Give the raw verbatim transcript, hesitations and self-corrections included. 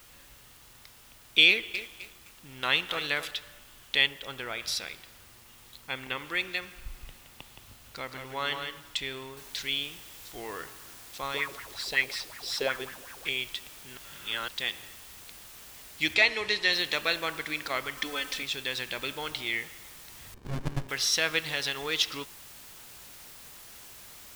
eight, ninth on left, tenth on the right side. I'm numbering them. Carbon one, two, three, four, five, six, seven, eight, nine, ten. You can notice there's a double bond between carbon two and three, so there's a double bond here. Number seven has an OH group.